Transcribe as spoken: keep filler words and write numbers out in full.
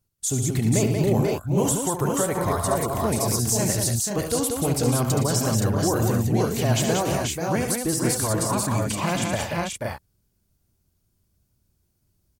so you can make more. Most corporate credit cards offer points as incentives, but those points amount to less than their worth in real cash value. Ramps Business Cards offer you cash back.